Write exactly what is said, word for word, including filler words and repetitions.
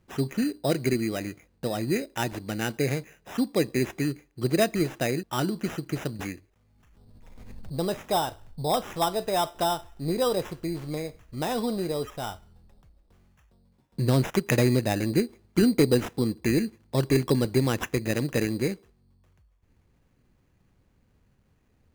सूखी और ग्रेवी वाली। तो आइए आज बनाते हैं सुपर टेस्टी गुजराती स्टाइल आलू की सूखी सब्जी। नमस्कार, बहुत स्वागत है आपका नीरव रेसिपीज में। मैं हूं नीरव शाह। नॉनस्टिक कढ़ाई में डालेंगे तीन टेबलस्पून तेल और तेल को मध्यम आंच पे गरम करेंगे।